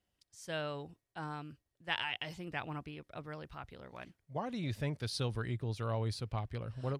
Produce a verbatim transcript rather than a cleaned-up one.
So um, that I, I think that one will be a, a really popular one. Why do you think the Silver Eagles are always so popular? What